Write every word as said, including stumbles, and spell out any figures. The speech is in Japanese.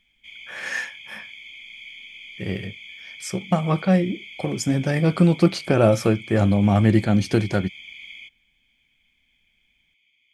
えーそう、まあ、若い頃ですね、大学の時からそうやってあの、まあ、アメリカの一人旅